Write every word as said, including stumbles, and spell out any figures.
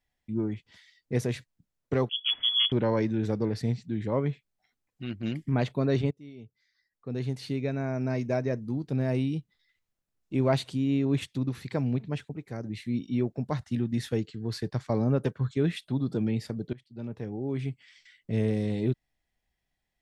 essas preocupações aí dos adolescentes, dos jovens, uhum. mas quando a gente, quando a gente chega na, na idade adulta, né, aí eu acho que o estudo fica muito mais complicado, bicho, e, e eu compartilho disso aí que você tá falando, até porque eu estudo também, sabe, eu tô estudando até hoje, é, eu